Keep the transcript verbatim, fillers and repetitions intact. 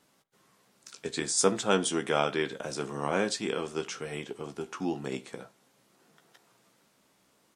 It is sometimes regarded as a variety of the trade of the toolmaker.